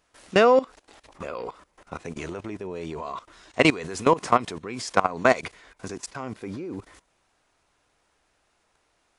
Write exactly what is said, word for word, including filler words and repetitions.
No? No. I think you're lovely the way you are. Anyway, there's no time to restyle Meg, as it's time for you